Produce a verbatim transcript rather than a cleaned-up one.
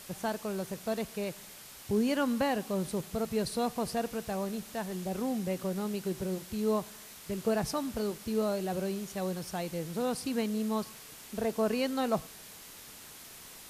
conversar con los sectores que pudieron ver con sus propios ojos ser protagonistas del derrumbe económico y productivo, del corazón productivo de la provincia de Buenos Aires. Nosotros sí venimos recorriendo los